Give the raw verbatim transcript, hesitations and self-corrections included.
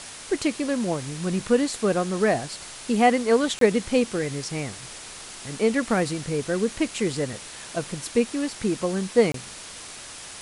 particular morning, when he put his foot on the rest, he had an illustrated paper in his hand, an enterprising paper with pictures in it of conspicuous people and things.